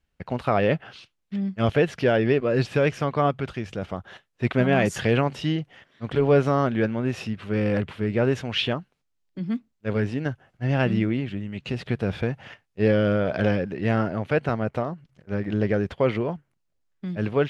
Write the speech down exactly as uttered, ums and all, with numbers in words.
Ça contrariait. Mm. Et en fait, ce qui est arrivé, bah, c'est vrai que c'est encore un peu triste la fin. C'est que ma Ah mère est mince. très gentille. Donc le voisin lui a demandé s'il pouvait, elle pouvait garder son chien, Mhm. la voisine. Ma mère a dit Mm. oui. Je lui ai dit mais qu'est-ce que t'as fait? Et, euh, elle a- et un- en fait, un matin, elle a, elle l'a gardé trois jours. Mm. Elle voit le